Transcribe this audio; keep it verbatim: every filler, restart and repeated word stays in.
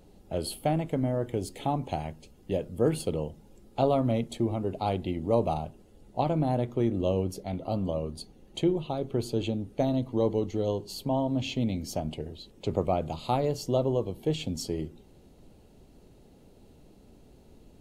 as Fanuc America's compact, yet versatile, Alarmate two hundred I D robot automatically loads and unloads two high-precision Fanuc Robodrill small machining centers to provide the highest level of efficiency